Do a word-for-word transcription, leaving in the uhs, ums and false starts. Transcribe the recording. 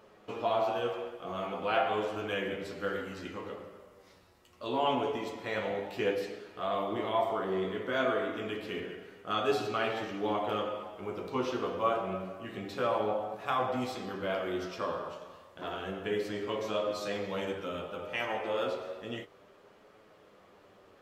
positive, uh, and the black goes to the negative. It's a very easy hookup. Along with these panel kits, uh, we offer a, a battery indicator. Uh, this is nice as you walk up, and with the push of a button, you can tell how decent your battery is charged. Uh, and basically hooks up the same way that the, the panel does, and you